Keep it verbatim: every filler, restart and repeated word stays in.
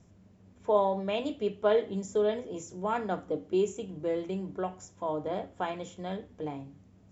for many people, insurance is one of the basic building blocks for the financial plan